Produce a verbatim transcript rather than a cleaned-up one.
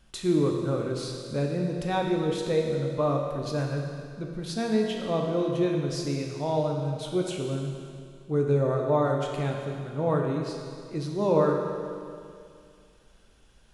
two of notice that in the tabular statement above presented, the percentage of illegitimacy in Holland and Switzerland, where there are large Catholic minorities, is lower